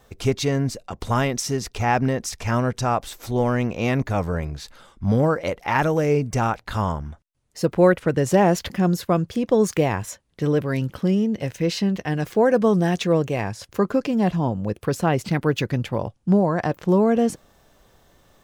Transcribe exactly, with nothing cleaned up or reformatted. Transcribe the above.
Kitchens, appliances, cabinets, countertops, flooring, and coverings. More at Adelaide dot com. Support for The Zest comes from Peoples Gas, delivering clean, efficient, and affordable natural gas for cooking at home with precise temperature control. More at Florida's